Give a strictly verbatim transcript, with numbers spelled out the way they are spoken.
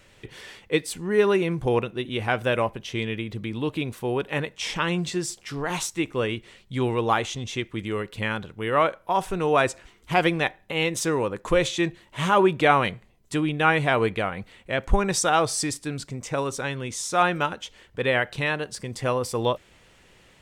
It's really important that you have that opportunity to be looking forward, and it changes drastically your relationship with your accountant. We're often always having that answer or the question, how are we going? Do we know how we're going? Our point of sale systems can tell us only so much, but our accountants can tell us a lot.